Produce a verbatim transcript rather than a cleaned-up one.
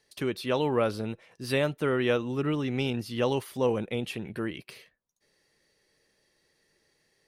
to its yellow resin. Xanthuria literally means yellow flow in ancient Greek.